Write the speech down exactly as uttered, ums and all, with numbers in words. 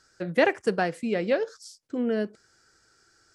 werkte bij Via Jeugd toen... Uh,